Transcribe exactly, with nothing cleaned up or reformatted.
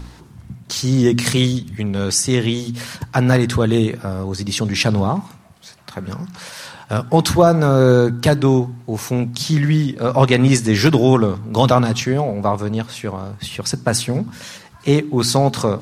qui écrit une série Anna l'étoilée euh, aux éditions du Chat Noir. C'est très bien. Euh, Antoine euh, Cadeau, au fond, qui lui euh, organise des jeux de rôle grandeur nature. On va revenir sur, euh, sur cette passion. Et au centre